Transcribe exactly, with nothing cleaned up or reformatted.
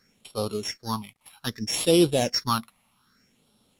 photos for me. I can save that smart